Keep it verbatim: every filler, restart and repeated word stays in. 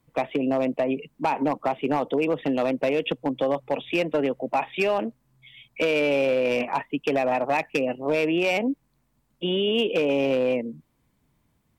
casi el noventa, bah, no, casi no, tuvimos el noventa y ocho punto dos por ciento de ocupación, eh, así que la verdad que re bien, y eh,